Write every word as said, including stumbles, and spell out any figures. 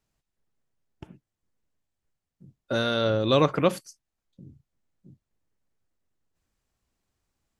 آه لارا كرافت.